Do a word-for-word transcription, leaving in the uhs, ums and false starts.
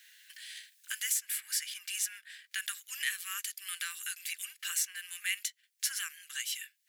an dessen Fuß ich in diesem dann doch unerwarteten und auch irgendwie unpassenden Moment zusammenbreche.